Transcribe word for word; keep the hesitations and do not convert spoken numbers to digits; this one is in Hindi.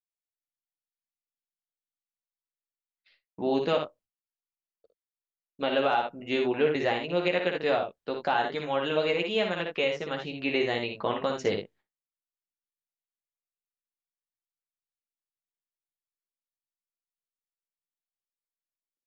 वो तो मतलब आप जो बोलो डिजाइनिंग वगैरह करते हो आप, तो कार के मॉडल वगैरह की, या मतलब कैसे मशीन की डिजाइनिंग कौन कौन से?